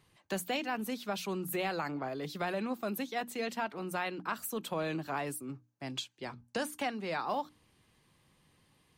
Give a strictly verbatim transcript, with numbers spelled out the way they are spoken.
Das Date an sich war schon sehr langweilig, weil er nur von sich erzählt hat und seinen ach so tollen Reisen. Mensch, ja, das kennen wir ja auch.